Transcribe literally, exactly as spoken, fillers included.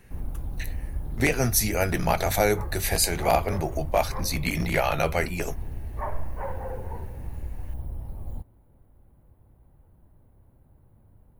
Während sie an dem Marterpfahl gefesselt waren, beobachten sie die Indianer bei ihr.